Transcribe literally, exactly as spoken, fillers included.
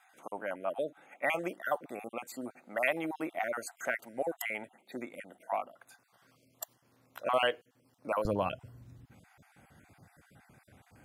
program level, and the out gain lets you manually add or subtract more gain to the end product. All right, that was a lot.